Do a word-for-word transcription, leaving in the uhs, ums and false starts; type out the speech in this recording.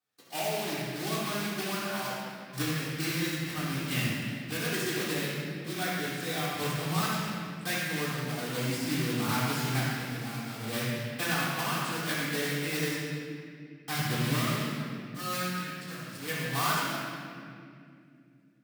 always more money going out than it is coming in. Now let me see what they, we like to say our personal mantra. Thanks for working, by the way. You see it live. This is happening live, by the way. And our mantra every day is have to learn, earn, and turn. So we have a mantra.